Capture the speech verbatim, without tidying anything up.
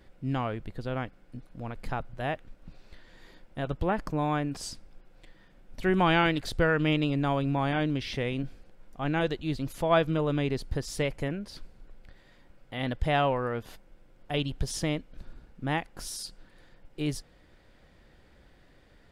no, because I don't want to cut that. Now the black lines, through my own experimenting and knowing my own machine, I know that using five millimeters per second and a power of eighty percent max is